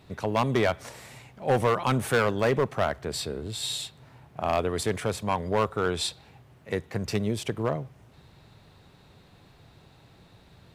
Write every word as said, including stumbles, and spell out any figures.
in Colombia over unfair labor practices. Uh, there was interest among workers. It continues to grow.